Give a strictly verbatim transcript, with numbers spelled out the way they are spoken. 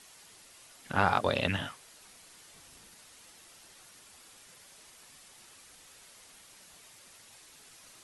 Ah, bueno.